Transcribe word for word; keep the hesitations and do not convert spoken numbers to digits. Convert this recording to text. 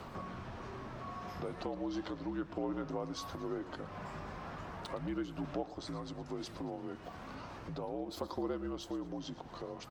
da je to muzika druge polovine dvadesetog veka, a mi već duboko se nalazimo u dvadeset prvom veku, da ovo svako vreme ima svoju muziku, kao što